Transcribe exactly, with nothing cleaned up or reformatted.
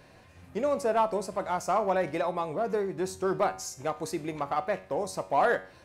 Hinoon sa dato sa Pag-asa walay gilaumang weather disturbance nga posibleng makaapekto sa P A R.